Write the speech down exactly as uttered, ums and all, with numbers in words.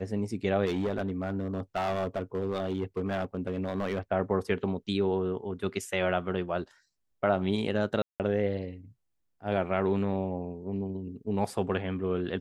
A veces ni siquiera veía el animal, no, no estaba tal cosa y después me daba cuenta que no, no iba a estar por cierto motivo o, o yo qué sé, ¿verdad? Pero igual, para mí era tratar de agarrar uno, un, un oso, por ejemplo, el, el